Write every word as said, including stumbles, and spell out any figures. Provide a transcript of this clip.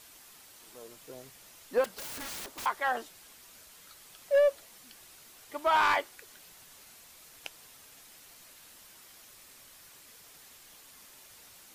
You fuckers! Goodbye!